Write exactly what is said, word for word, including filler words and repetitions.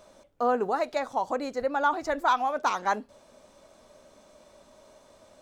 เออหรือว่าให้แกขอเขาดีจะได้มาเล่าให้ฉันฟังว่ามันต่างกัน